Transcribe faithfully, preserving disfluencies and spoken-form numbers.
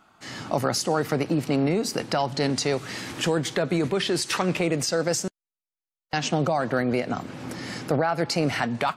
Over a story for the Evening News that delved into George W. Bush's truncated service in the National Guard during Vietnam. The Rather team had doctors